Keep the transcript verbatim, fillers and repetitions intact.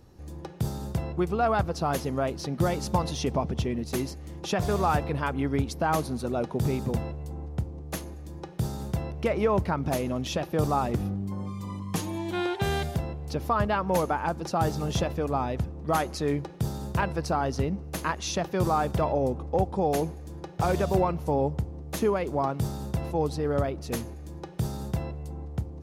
With low advertising rates and great sponsorship opportunities, Sheffield Live can help you reach thousands of local people. Get your campaign on Sheffield Live. To find out more about advertising on Sheffield Live, write to advertising at sheffield live dot org or call oh one one four, two eight one, four oh eight two.